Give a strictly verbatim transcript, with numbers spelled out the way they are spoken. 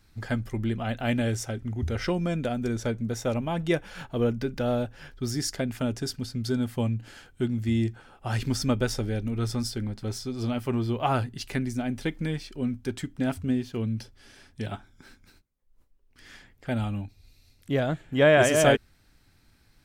kein Problem. Ein, einer ist halt ein guter Showman, der andere ist halt ein besserer Magier, aber da, da du siehst keinen Fanatismus im Sinne von irgendwie, ah, ich muss immer besser werden oder sonst irgendwas, sondern einfach nur so, ah, ich kenne diesen einen Trick nicht und der Typ nervt mich und ja, keine Ahnung. Ja, ja, ja. Es ist ja, halt